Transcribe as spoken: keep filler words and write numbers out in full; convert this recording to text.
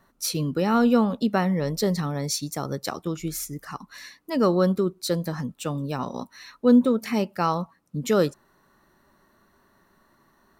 请不要用一般人正常人洗澡的角度去思考，那个温度真的很重要哦。温度太高，你就已经